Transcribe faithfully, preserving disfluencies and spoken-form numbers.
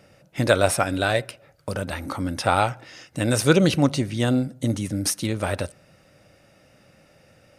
hinterlasse ein Like oder deinen Kommentar, denn das würde mich motivieren, in diesem Stil weiter